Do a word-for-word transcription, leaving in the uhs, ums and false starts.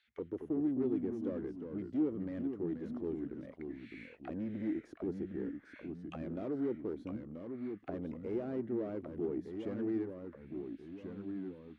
But before we really get started, we do have a mandatory disclosure to make. I need to be explicit here. I am not a real person. I am an A I-derived voice generated